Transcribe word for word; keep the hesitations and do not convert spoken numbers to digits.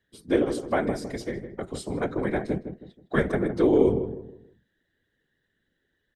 de los panes que se acostumbra a comer aquí. Cuéntame tú,